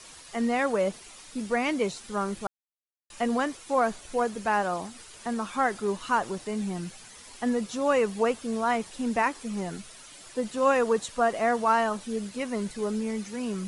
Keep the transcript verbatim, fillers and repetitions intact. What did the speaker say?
And therewith he brandished throwing-ploughs, and went forth toward the battle, and the heart grew hot within him, and the joy of waking life came back to him, the joy which but erewhile he had given to a mere dream.